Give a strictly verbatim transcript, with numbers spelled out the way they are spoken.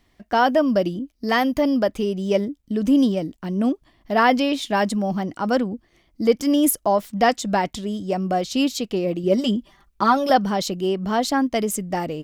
ಕಾದಂಬರಿ ಲ್ಯಾಂಥನ್ ಬಥೇರಿಯಲ್ ಲುಧಿನಿಯಲ್ ಅನ್ನು ರಾಜೇಶ್ ರಾಜಮೋಹನ್ ಅವರು ಲಿಟನೀಸ್ ಆಫ್ ಡಚ್ ಬ್ಯಾಟರಿ ಎಂಬ ಶೀರ್ಷಿಕೆಯಡಿಯಲ್ಲಿ ಆಂಗ್ಲ ಭಾಷೆಗೆ ಭಾಷಾಂತರಿಸಿದ್ದಾರೆ.